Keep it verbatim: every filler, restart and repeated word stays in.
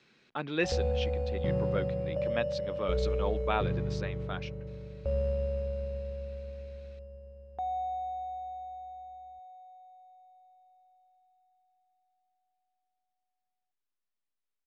And listen, she continued provokingly, commencing a verse of an old ballad in the same fashion.